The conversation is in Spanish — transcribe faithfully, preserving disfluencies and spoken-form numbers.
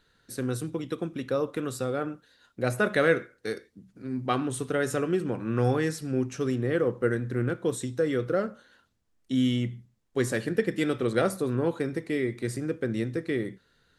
Se me hace un poquito complicado que nos hagan gastar, que a ver, eh, vamos otra vez a lo mismo, no es mucho dinero, pero entre una cosita y otra, y pues hay gente que tiene otros gastos, ¿no? Gente que, que es independiente,